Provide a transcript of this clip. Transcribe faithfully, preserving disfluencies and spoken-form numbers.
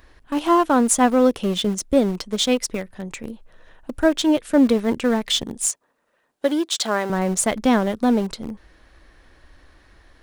I have on several occasions been to the Shakespeare country, approaching it from different directions, but each time I am set down at Leamington.